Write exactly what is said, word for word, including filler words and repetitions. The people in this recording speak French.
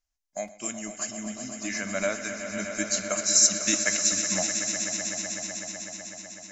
Antonio Priuli, déjà malade, ne peut y participer activement.